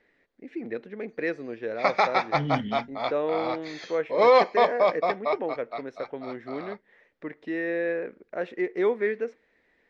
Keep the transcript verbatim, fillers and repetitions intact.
enfim, dentro de uma empresa no geral, sabe? Então, tipo, acho, acho que até, é até muito bom, cara, começar como um júnior, porque acho, eu, eu vejo dessa